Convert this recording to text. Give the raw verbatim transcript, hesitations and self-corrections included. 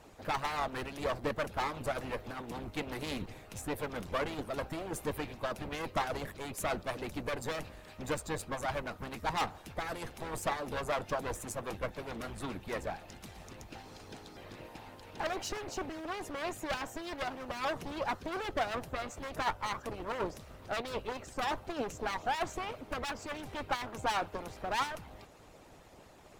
कहा मेरे लिए ओहदे पर काम जारी रखना मुमकिन नहीं। इस्तीफे में बड़ी गलती। इस्तीफे की कॉपी में तारीख एक साल पहले की दर्ज है। जस्टिस मज़ाहिर नकवी ने कहा तारीख को साल दो हजार चौबीस तस्वीर करते हुए मंजूर किया जाए। इलेक्शन ट्रिब्यूनल्स में सियासी रहनुमाओं की अपीलों पर फैसले का आखिरी रोज। एन ए एक सौ तीस लाहौर से तबाह शरीफ के कागजात दुरुस्त करार।